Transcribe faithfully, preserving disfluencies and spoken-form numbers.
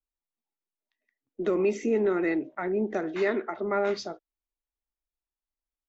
Domizianoren agintaldian armadan sartu.